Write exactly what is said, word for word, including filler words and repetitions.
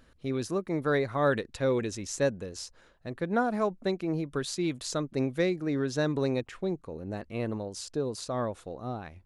He was looking very hard at Toad as he said this, and could not help thinking he perceived something vaguely resembling a twinkle in that animal's still sorrowful eye.